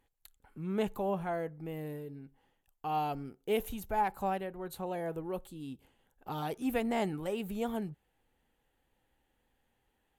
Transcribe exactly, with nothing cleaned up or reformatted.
Mecole Hardman, um, if he's back, Clyde Edwards-Helaire, the rookie, uh, even then, Le'Veon